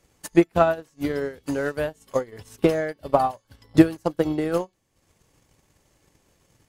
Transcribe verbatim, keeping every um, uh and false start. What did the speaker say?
it's because you're nervous or you're scared about doing something new,